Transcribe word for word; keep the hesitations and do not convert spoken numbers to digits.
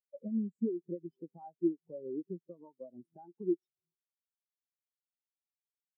emisije u središtu pažnje u kojoj je učestvovao Goran Stanković,